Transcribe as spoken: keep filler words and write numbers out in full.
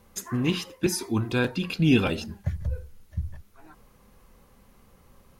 nicht bis unter die Knie reichen.